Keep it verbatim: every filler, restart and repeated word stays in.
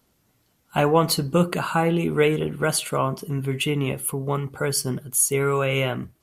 I want to book a highly rated restaurant in Virginia for one person at zero A M